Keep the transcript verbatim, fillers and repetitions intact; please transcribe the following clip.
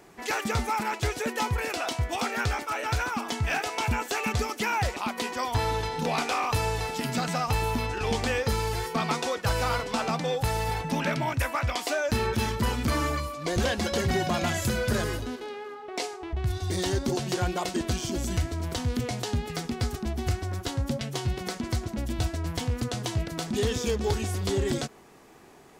Que je ferai dix-huit avril, on est la Mayana, hermana c'est le Tokay, Abidjan, Douala, Kinshasa, Lomé, Bamako, Dakar, Malabo, tout le monde va danser. Mélène Ngoba la suprême, et Tobiranda Petit Jésus. D G Maurice Méré.